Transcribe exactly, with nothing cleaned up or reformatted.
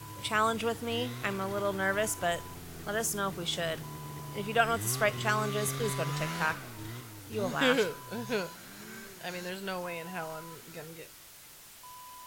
challenge with me. I'm a little nervous, but let us know if we should. And if you don't know what the Sprite challenge is, please go to TikTok. You will laugh. I mean, there's no way in hell I'm gonna get